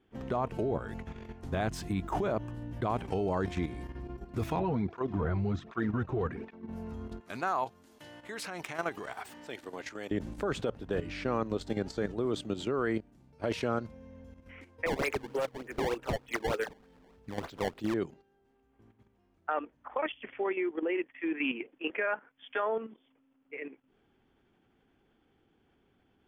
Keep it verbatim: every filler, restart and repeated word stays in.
dot org. That's equip dot org. The following program was pre-recorded. And now, here's Hank Hanegraaff. Thank you very much, Randy. First up today, Sean, listening in Saint Louis, Missouri. Hi, Sean. Hey, Hank, it's a blessing to be able to talk to you, brother. He wants to talk to you. Um, question for you related to the Inca stones. In